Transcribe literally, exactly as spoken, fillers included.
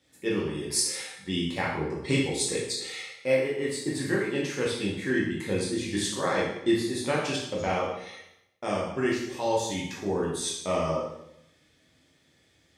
Italy. It's the capital of the Papal States. And it, it's it's a very interesting period because, as you described, it's, it's not just about uh, British policy towards uh,